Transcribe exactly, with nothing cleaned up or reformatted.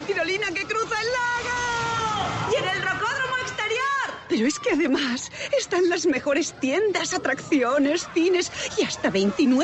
¡Tirolina que cruza el lago! ¡Y en el rocódromo exterior! Pero es que además están las mejores tiendas, atracciones, cines y hasta veintinueve